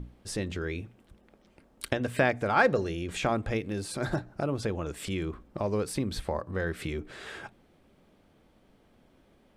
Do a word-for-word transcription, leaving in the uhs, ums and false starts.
this injury. And the fact that I believe Sean Payton is, I don't want to say one of the few, although it seems far, very few.